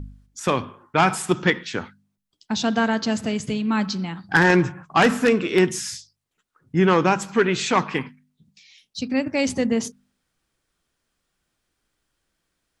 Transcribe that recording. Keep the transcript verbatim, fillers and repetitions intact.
So that's the picture. Așadar, aceasta este imaginea. And I think it's, you know, that's pretty shocking. Și cred că este destul